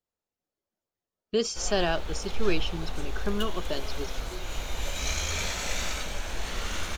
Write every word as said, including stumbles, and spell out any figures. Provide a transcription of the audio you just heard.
This set out the situations when a criminal offence was committed.